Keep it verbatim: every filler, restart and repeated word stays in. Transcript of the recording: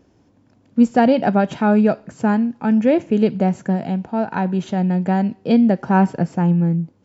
we studied about Chao Yoke San Andre Filipe Desker and Paul Abisheganaden in the class assignment